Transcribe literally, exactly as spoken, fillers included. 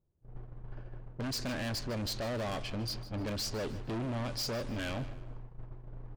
Then it's going to ask about installed options. I'm going to select Do Not Set Now.